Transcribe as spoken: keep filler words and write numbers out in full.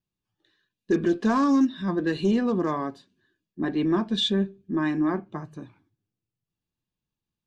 De brutalen hawwe de hiele wrâld, mar dy moatte se mei inoar parte.